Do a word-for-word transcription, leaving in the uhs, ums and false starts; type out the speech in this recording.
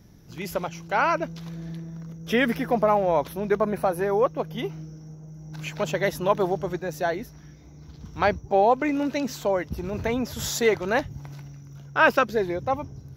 Vista machucada. Tive que comprar um óculos. Não deu pra me fazer outro aqui. Quando chegar em Sinop eu vou providenciar isso. Mas pobre não tem sorte, não tem sossego, né? Ah, só pra vocês verem, eu tava